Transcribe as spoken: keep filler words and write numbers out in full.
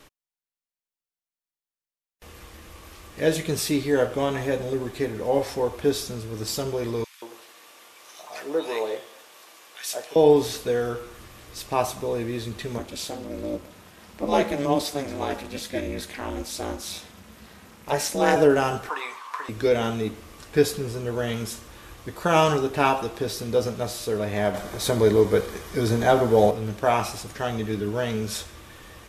As you can see here, I've gone ahead and lubricated all four pistons with assembly lube uh, liberally. I suppose there's a possibility of using too much assembly lube, but like in most things in life, you just got to use common sense. I slathered on pretty pretty good on the pistons and the rings. The crown or the top of the piston doesn't necessarily have assembly lube, but it was inevitable in the process of trying to do the rings